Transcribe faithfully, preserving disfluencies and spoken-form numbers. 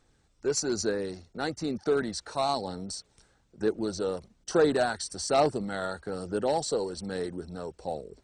This is a nineteen thirties Collins that was a trade axe to South America that also is made with no pole.